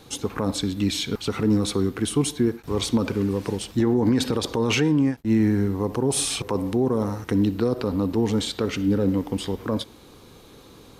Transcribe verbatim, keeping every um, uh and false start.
что Франция здесь сохранила свое присутствие, рассматривали вопрос его месторасположения и вопрос подбора кандидата на должность также генерального консула Франции.